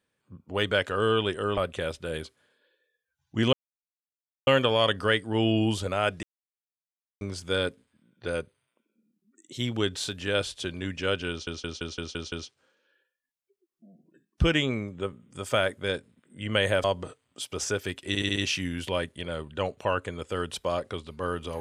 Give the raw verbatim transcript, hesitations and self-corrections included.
way back early, early podcast days. We learned, learned a lot of great rules and ideas that that he would suggest to new judges is, is, is, is, is, is putting the, the fact that you may have specific issues like, you know, don't park in the third spot because the birds always